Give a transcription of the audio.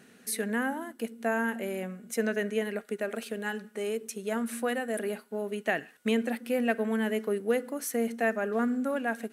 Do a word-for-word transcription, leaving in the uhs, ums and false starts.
que está eh, siendo atendida en el Hospital Regional de Chillán fuera de riesgo vital, mientras que en la comuna de Coihueco se está evaluando la afectación